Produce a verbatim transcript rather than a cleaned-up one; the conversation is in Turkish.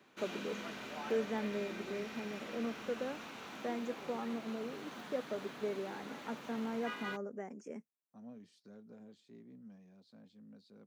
yapabilir, gözlemleyebilir. Hani o noktada bence puanlamayı üst yapabilir yani. Akranlar yapmamalı bence. Ama üstler de her şeyi bilmiyor ya. Sen şimdi mesela